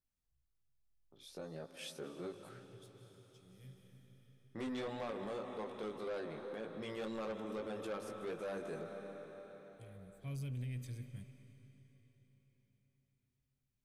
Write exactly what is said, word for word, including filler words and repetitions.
Üstten yapıştırdık. Minyonlar mı, Doktor Driving mi? Minyonlara burada bence artık veda edelim. Yani fazla bile getirdik ben.